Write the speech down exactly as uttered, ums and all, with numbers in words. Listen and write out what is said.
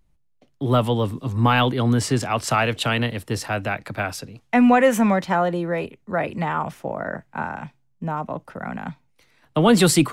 level of, of mild illnesses outside of China if this had that capacity. And what is the mortality rate right now for uh, novel corona? The ones you'll see